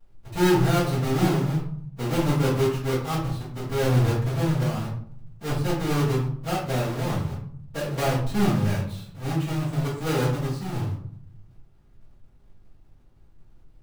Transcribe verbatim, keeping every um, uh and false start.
two halves of the room, the windows of which were opposite the door we had come in by, were separated not by one, but by two nets reaching from the floor to the ceiling.